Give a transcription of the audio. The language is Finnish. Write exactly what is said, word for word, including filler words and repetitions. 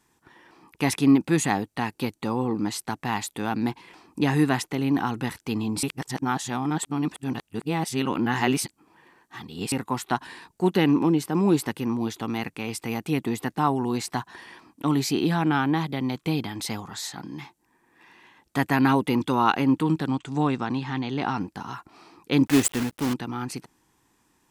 Käskin pysäyttää Kettöholmesta päästyämme ja hyvästelin Albertinin silloin nähälis. Hän sirkosta, kuten monista muistakin muistomerkeistä ja tietyistä tauluista, olisi ihanaa nähdä ne teidän seurassanne. Tätä nautintoa en tuntenut voivani hänelle antaa. En pystynyt tuntemaan sitä.